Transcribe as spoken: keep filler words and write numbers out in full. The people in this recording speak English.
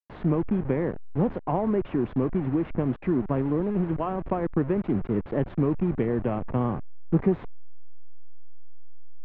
Smokey Bear. Let's all make sure Smokey's wish comes true by learning his wildfire prevention tips at smokey bear dot com. Because